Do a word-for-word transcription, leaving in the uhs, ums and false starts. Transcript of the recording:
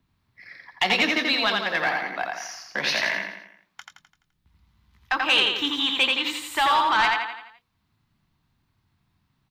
I think it's going to be one for the record books, for sure. Okay, Kiki, thank you so much.